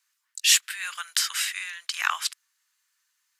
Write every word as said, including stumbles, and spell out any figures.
spüren, zu fühlen, die auf